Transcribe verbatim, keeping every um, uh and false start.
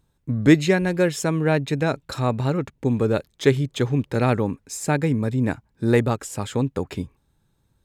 ꯕꯤꯖꯌꯅꯒꯔ ꯁꯥꯝꯔꯥꯖ꯭ꯌꯗ ꯈꯥ ꯚꯥꯔꯠ ꯄꯨꯝꯕꯗ ꯆꯍꯤ ꯆꯍꯨꯝ ꯇꯔꯥꯔꯣꯝ ꯁꯥꯒꯩ ꯃꯔꯤꯅ ꯂꯩꯕꯥꯛ ꯁꯥꯁꯣꯟ ꯇꯧꯈꯤ꯫